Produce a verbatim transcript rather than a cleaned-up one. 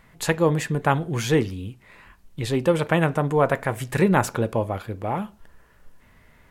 czego myśmy tam użyli. Jeżeli dobrze pamiętam, tam była taka witryna sklepowa chyba.